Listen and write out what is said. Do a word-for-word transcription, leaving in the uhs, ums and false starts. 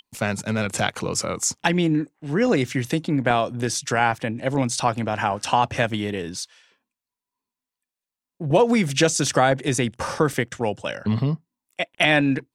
defense, and then attack closeouts. I mean, really, if you're thinking about this draft and everyone's talking about how top-heavy it is, what we've just described is a perfect role player. Mm-hmm. And